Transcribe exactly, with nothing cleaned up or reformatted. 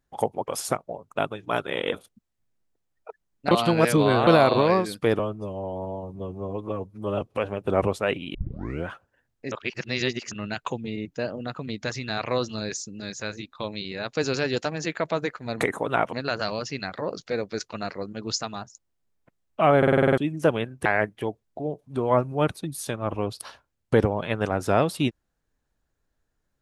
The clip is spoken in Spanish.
como salmón, no hay manera. Porque No, un no, matsume con el no, arroz, es- pero no, no, no, no, no le puedes meter arroz ahí. es que no dice que una comidita, una comidita sin arroz no es, no es así comida. Pues, o sea, yo también soy capaz de comerme Que con arroz. las hago sin arroz, pero pues con arroz me gusta más. A ver, definitivamente, ah, yo, co- yo almuerzo y ceno arroz, pero en el asado sí,